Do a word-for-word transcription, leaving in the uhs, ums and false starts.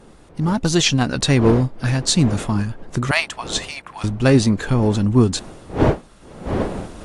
In my position at the table, I had seen the fire. The grate was heaped with blazing coals and wood.